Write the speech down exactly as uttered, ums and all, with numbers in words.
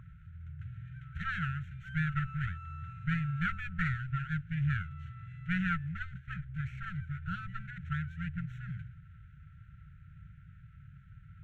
Cows stand upright. They never bear their empty heads. They have no feet to show for all the nutrients they consume.